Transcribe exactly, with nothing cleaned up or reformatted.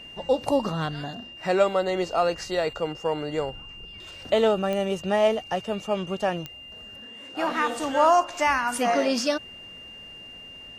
Au programme. Hello, my name is Alexis, I come from Lyon. Hello, my name is Maël, I come from Bretagne. You have to walk down. Ces collégiens